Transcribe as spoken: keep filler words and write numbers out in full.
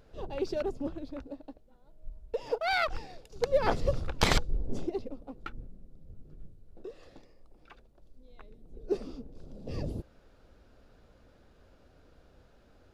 А еще раз можно. Да. А! Блядь! Дерево. Не,